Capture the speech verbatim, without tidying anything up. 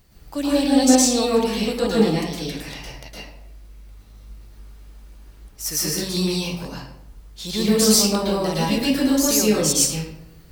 これは林に溺れることになっているからだった。鈴木美恵子は昼の仕事をなるべく残すようにして